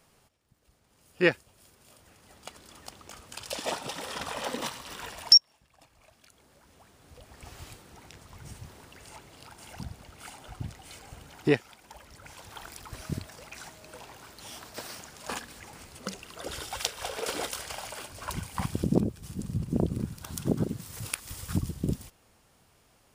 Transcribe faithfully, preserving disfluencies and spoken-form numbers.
Here. Here.